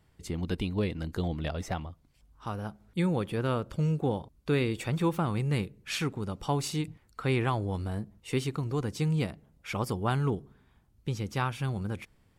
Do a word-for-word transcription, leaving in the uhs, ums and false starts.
节目的定位能跟我们聊一下吗？好的，因为我觉得通过对全球范围内事故的剖析，可以让我们学习更多的经验，少走弯路，并且加深我们的